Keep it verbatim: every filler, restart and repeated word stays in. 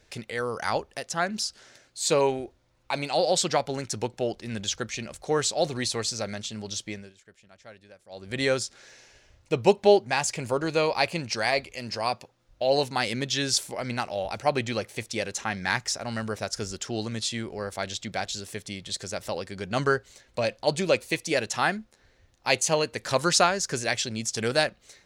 can error out at times. So, I mean, I'll also drop a link to BookBolt in the description. Of course, all the resources I mentioned will just be in the description. I try to do that for all the videos. The BookBolt mass converter, though, I can drag and drop all of my images. For, I mean, not all. I probably do like fifty at a time max. I don't remember if that's because the tool limits you or if I just do batches of fifty just because that felt like a good number. But I'll do like fifty at a time. I tell it the cover size because it actually needs to know that.